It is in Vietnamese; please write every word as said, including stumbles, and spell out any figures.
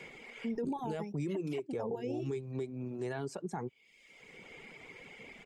Đúng rồi. Người ta quý mình thì kiểu quý. mình mình người ta sẵn sàng